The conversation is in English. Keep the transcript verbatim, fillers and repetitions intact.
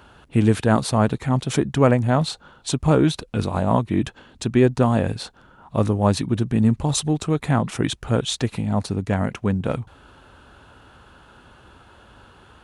He lived outside a counterfeit dwelling house, supposed, as I argued, to be a dyer's, otherwise it would have been impossible to account for his perch sticking out of the garret window.